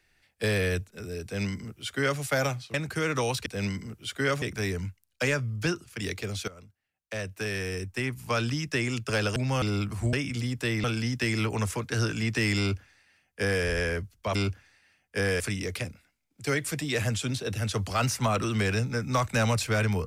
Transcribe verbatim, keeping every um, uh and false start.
Øh, den skøre forfatter, han kørte et overskæg, den skøre forfatter derhjemme. Og jeg ved, fordi jeg kender Søren, at øh, det var lige dele drilleri, humor, humor, lige dele, lige dele underfundighed, lige dele øh, bare, øh, fordi jeg kan. Det var ikke fordi, at han synes, at han så brandsmart ud med det. Nok nærmere tværtimod.